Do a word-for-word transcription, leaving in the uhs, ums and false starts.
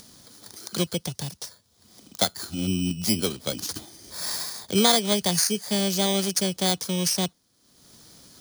Grupy Tatart. Tak, dzień dobry Państwu. Marek Wojtaszczyk, założyciel Teatru